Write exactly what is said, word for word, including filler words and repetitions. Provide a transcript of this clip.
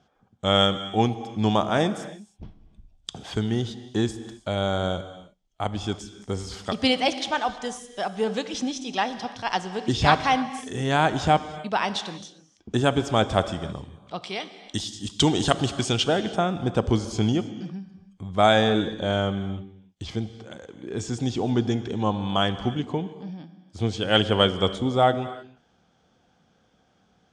Ähm, und Nummer eins, für mich ist, äh, habe ich jetzt, das ist fra- Ich bin jetzt echt gespannt, ob, das, ob wir wirklich nicht die gleichen Top drei, also wirklich ich gar hab, kein ja, ich hab, übereinstimmt. Ich habe jetzt mal Tati genommen. Okay. Ich, ich, ich habe mich ein bisschen schwer getan mit der Positionierung, mhm. weil ähm, ich finde, es ist nicht unbedingt immer mein Publikum. Mhm. Das muss ich ehrlicherweise dazu sagen.